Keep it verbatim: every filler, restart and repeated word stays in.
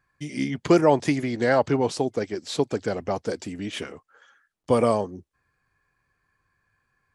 you, you put it on T V now, people still think it still think that about that T V show. But um